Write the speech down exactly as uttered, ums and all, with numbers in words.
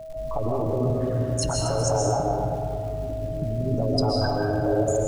佢都會搶走晒啦，呢度就係